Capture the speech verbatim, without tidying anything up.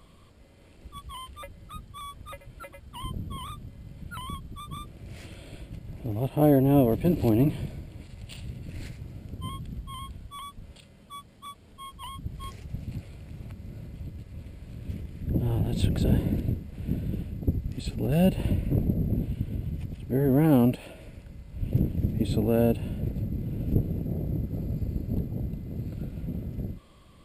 A lot higher now, we're pinpointing. Ah, that's a piece of lead. It's very round piece of lead.